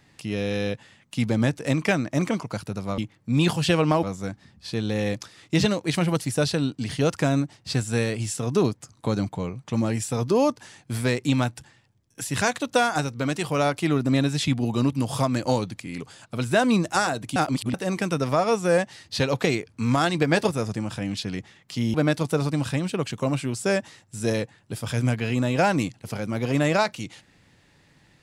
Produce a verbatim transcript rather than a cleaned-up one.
כי, כי באמת אין כאן, אין כאן כל כך את הדבר. מי חושב על מהו הזה? של, יש לנו, יש משהו בתפיסה של לחיות כאן, שזה הישרדות, קודם כל. כלומר, הישרדות, ואם את שיחקת אותה, אז את באמת יכולה כאילו לדמיין איזושהי בורגנות נוחה מאוד, כאילו. אבל זה המנעד, כי אין כאן את הדבר הזה של, אוקיי, מה אני באמת רוצה לעשות עם החיים שלי? כי הוא באמת רוצה לעשות עם החיים שלו, כשכל מה שהוא עושה, זה לפחד מהגרעין האיראני, לפחד מהגרעין העיראקי.